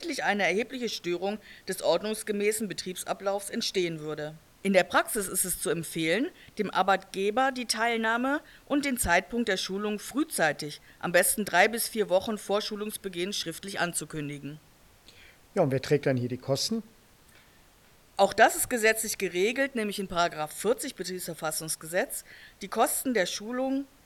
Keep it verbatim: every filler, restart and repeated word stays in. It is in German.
eine erhebliche Störung des ordnungsgemäßen Betriebsablaufs entstehen würde. In der Praxis ist es zu empfehlen, dem Arbeitgeber die Teilnahme und den Zeitpunkt der Schulung frühzeitig, am besten drei bis vier Wochen vor Schulungsbeginn, schriftlich anzukündigen. Ja, und wer trägt dann hier die Kosten? Auch das ist gesetzlich geregelt, nämlich in Paragraph vierzig Betriebsverfassungsgesetz. Die Kosten der Schulung